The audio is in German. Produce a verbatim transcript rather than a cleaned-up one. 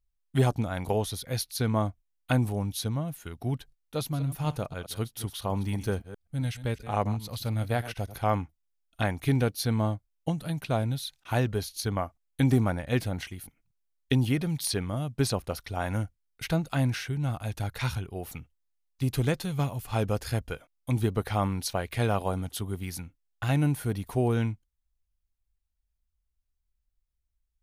Wir hatten ein großes Esszimmer, ein Wohnzimmer für gut, das meinem Vater als Rückzugsraum diente, wenn er spät abends aus seiner Werkstatt kam, ein Kinderzimmer und ein kleines, halbes Zimmer, in dem meine Eltern schliefen. In jedem Zimmer, bis auf das kleine, stand ein schöner alter Kachelofen. Die Toilette war auf halber Treppe und wir bekamen zwei Kellerräume zugewiesen, einen für die Kohlen